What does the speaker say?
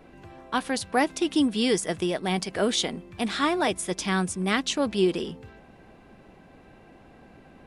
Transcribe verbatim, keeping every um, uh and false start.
offers breathtaking views of the Atlantic Ocean and highlights the town's natural beauty.